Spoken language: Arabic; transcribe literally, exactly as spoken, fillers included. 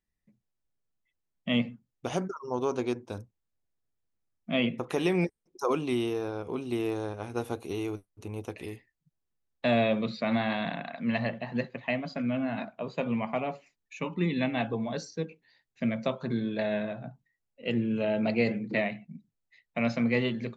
ايوه. بحب الموضوع ده جدا. ايوه. طب كلمني انت، قول لي قول لي اهدافك ايه ودنيتك ايه؟ آه بص، انا من أه- اهداف في الحياه مثلا ان انا اوصل لمرحله في شغلي اللي انا ابقى مؤثر في نطاق ال- المجال بتاعي. انا مثلا مجالي